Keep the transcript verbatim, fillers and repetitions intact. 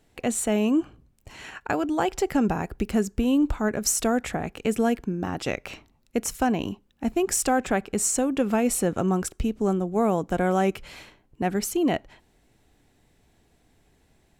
as saying, I would like to come back because being part of Star Trek is like magic. It's funny. I think Star Trek is so divisive amongst people in the world that are like, never seen it.